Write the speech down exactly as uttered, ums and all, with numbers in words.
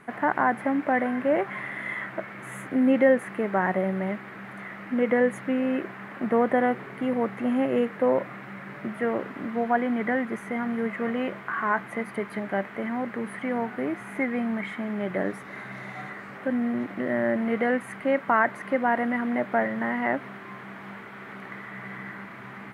था। आज हम पढ़ेंगे नीडल्स के बारे में। नीडल्स भी दो तरह की होती हैं। एक तो जो वो वाली नीडल जिससे हम यूजुअली हाथ से स्टिचिंग करते हैं, और दूसरी हो गई सिविंग मशीन नीडल्स। तो नीडल्स के पार्ट्स के बारे में हमने पढ़ना है।